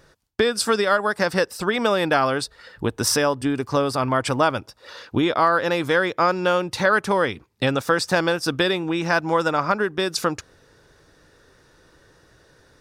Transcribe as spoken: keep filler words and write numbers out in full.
Bids for the artwork have hit three million dollars, with the sale due to close on March eleventh. We are in a very unknown territory. In the first ten minutes of bidding, we had more than one hundred bids from